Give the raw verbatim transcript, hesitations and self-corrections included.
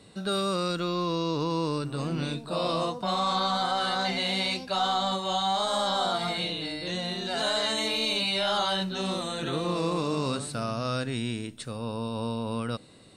दुरूद उनको पाने का वाहिद दुरूद सारी छोड़ो।